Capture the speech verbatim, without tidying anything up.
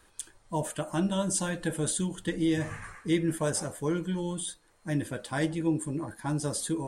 Auf der anderen Seite versuchte er, ebenfalls erfolglos, eine Verteidigung von Arkansas zu organisieren.